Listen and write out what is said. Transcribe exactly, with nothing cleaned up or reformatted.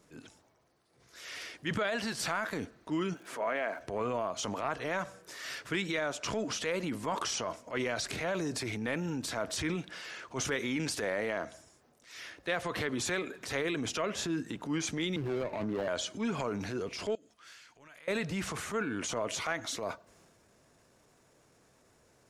Vi bør altid takke Gud for jer, brødre, som ret er, fordi jeres tro stadig vokser, og jeres kærlighed til hinanden tager til hos hver eneste af jer. Derfor kan vi selv tale med stolthed i Guds menigheder om jeres udholdenhed og tro under alle de forfølgelser og trængsler,